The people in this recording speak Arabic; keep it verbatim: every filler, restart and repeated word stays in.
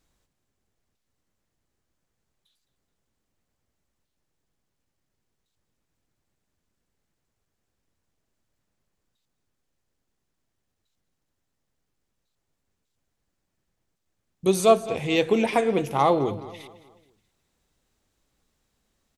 بالظبط، هي كل حاجة بالتعود.